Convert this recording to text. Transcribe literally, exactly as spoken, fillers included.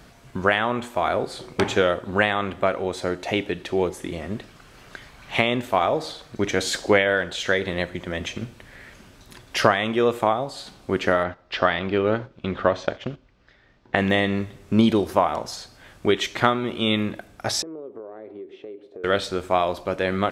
round files, which are round but also tapered towards the end, hand files, which are square and straight in every dimension, triangular files, which are triangular in cross-section, and then needle files, which come in a similar variety of shapes to the rest of the files, but they're much